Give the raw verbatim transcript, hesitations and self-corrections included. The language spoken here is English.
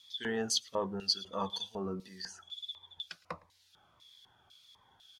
Experience problems with alcohol abuse.